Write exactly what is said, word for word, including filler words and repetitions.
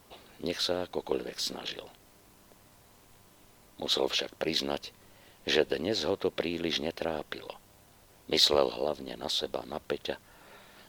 nech sa akokoľvek snažil. Musel však priznať, že dnes ho to príliš netrápilo. Myslel hlavne na seba, na Peťa,